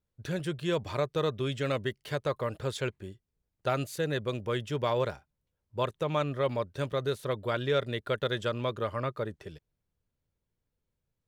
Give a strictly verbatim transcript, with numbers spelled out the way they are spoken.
ମଧ୍ୟଯୁଗୀୟ ଭାରତର ଦୁଇଜଣ ବିଖ୍ୟାତ କଣ୍ଠଶିଳ୍ପୀ ତାନସେନ୍ ଏବଂ ବୈଜୁ ବାୱରା ବର୍ତ୍ତମାନର ମଧ୍ୟପ୍ରଦେଶର ଗ୍ୱାଲିୟର ନିକଟରେ ଜନ୍ମଗ୍ରହଣ କରିଥିଲେ ।